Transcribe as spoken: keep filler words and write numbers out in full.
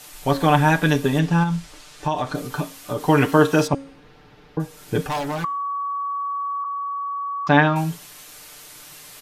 what's going to happen at the end time? Paul, according to First Thessalonians, that Paul writes sound